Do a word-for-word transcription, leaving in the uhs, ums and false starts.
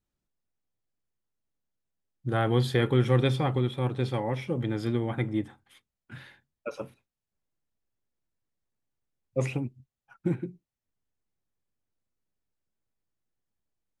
لا بص، هي كل شهر تسعة، كل شهر تسعة وعشرة بينزلوا واحدة جديدة. للأسف. أصلا.